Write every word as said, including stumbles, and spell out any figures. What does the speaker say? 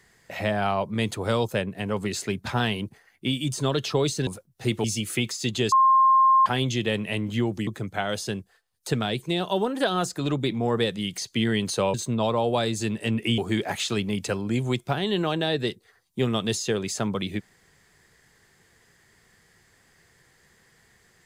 how mental health and, and obviously pain, it's not a choice of people easy fix to just change it and, and you'll be a comparison to make. Now, I wanted to ask a little bit more about the experience of it's not always an, an evil who actually need to live with pain. And I know that you're not necessarily somebody who